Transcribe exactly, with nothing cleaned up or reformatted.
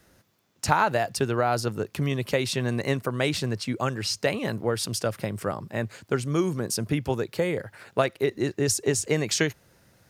tie that to the rise of the communication and the information that you understand where some stuff came from. And there's movements and people that care. Like it, it, it's, it's inextricable.